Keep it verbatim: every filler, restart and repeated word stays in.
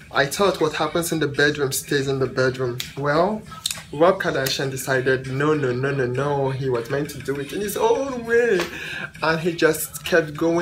I thought what happens in the bedroom stays in the bedroom. Well, Rob Kardashian decided no, no, no, no, no. He was meant to do it in his own way. And he just kept going.